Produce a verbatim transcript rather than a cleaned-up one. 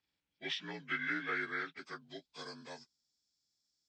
ਉਸ ਨੂੰ ਦਿੱਲੀ ਲਈ ਰੇਲ ਟਿਕਟ ਬੁੱਕ ਕਰਨ ਦਾ